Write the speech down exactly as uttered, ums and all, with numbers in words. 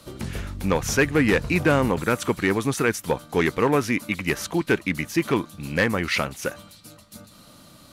No Segway je idealno gradsko prijevozno sredstvo koje prolazi i gdje skuter i bicikl nemaju šanse.